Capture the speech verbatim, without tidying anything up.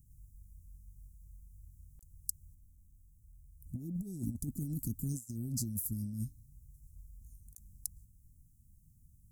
Wɔbue ntokwa no kakra dze regye mframa.